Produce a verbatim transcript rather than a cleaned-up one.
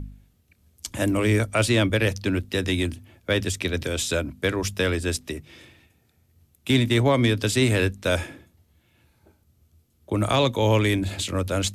Hän oli asiaan perehtynyt tietenkin väitöskirjatyössään perusteellisesti. Kiinnitin huomiota siihen, että kun alkoholin, sanotaan